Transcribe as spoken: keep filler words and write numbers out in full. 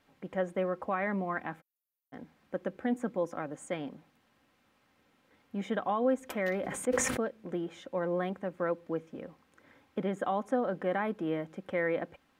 because they require more effort, but the principles are the same. You should always carry a six-foot leash or length of rope with you. It is also a good idea to carry a pair